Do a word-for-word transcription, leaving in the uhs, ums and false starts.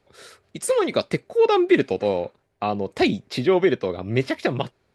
いつの間にか鉄鋼弾ベルトと、あの、対地上ベルトがめちゃくちゃマッ